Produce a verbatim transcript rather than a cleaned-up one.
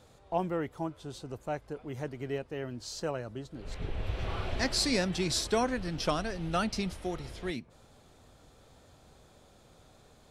I'm very conscious of the fact that we had to get out there and sell our business. X C M G started in China in nineteen forty-three.